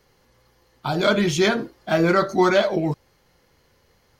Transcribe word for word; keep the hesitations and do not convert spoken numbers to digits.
À l'origine, elle recourait au